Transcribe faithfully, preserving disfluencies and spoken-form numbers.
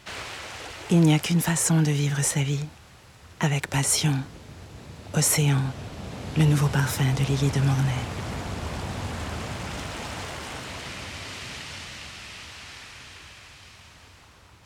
Il n'y a qu'une façon de vivre sa vie, avec passion. Océan, le nouveau parfum de Lily de Mornay.